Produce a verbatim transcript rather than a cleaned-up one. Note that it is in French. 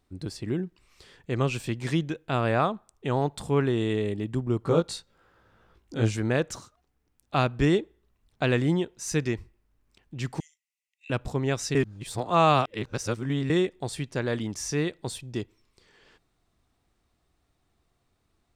de cellules, et ben je fais grid area, et entre les, les doubles cotes, euh, je vais mettre A B à la ligne C D. Du coup, la première c'est du sang A, et ben, ça lui il est, ensuite à la ligne C, ensuite D.